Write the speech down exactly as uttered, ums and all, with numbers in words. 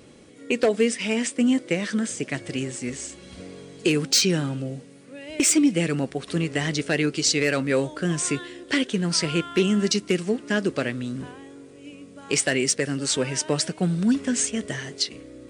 E talvez restem eternas cicatrizes. Eu te amo. E se me der uma oportunidade, farei o que estiver ao meu alcance para que não se arrependa de ter voltado para mim. Estarei esperando sua resposta com muita ansiedade.